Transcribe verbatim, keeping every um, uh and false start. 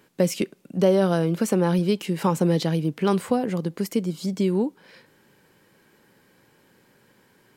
Parce que d'ailleurs, une fois, ça m'est arrivé que... Enfin, ça m'est déjà arrivé plein de fois, genre de poster des vidéos